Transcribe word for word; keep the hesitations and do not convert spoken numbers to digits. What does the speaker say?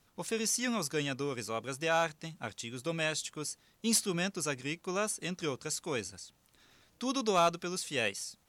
Ofereciam aos ganhadores obras de arte, artigos domésticos, instrumentos agrícolas, entre outras coisas. Tudo doado pelos fiéis.